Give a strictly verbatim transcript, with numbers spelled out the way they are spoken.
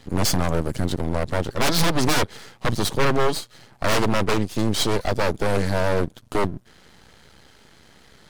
missing out on the Kendrick Lamar project. And I just hope it's good. Hope the scorables. I like my Baby Keem shit. I thought they had good